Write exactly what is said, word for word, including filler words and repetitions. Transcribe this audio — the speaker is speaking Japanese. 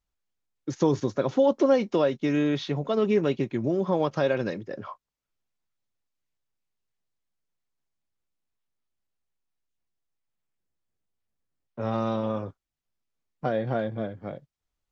そうそう。だから、フォートナイトはいけるし、他のゲームはいけるけど、モンハンは耐えられないみたいな。ああ、はいはいはいはい。